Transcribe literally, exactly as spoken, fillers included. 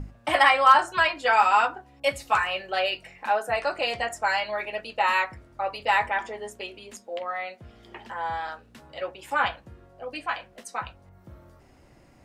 and I lost my job. It's fine. Like, I was like, okay, that's fine. We're gonna be back. I'll be back after this baby is born. Um, it'll be fine. It'll be fine. It's fine.